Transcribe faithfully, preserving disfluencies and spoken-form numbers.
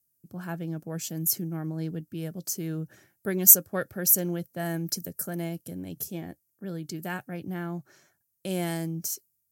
people having abortions who normally would be able to bring a support person with them to the clinic, and they can't really do that right now. And